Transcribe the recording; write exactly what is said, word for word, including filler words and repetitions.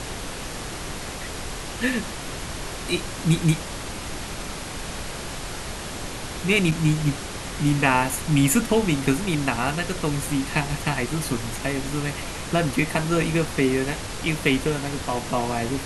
你你你，因为你你你你拿你是透明，可是你拿那个东西它它还是存在的，不是吗？那你去看这一个飞的那一个飞着的那个包包还是